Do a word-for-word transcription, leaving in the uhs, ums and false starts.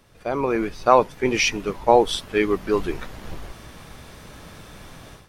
family without finishing the house they were building.